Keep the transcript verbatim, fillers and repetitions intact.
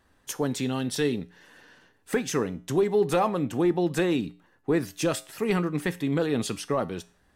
twenty nineteen. Featuring Dweeble Dumb and Dweeble D. With just three hundred fifty million subscribers,